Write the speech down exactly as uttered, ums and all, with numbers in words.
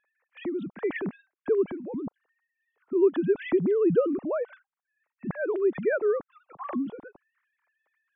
She was a patient, diligent woman, who looked as if she had nearly done with life, and had only to gather up the crumbs of it.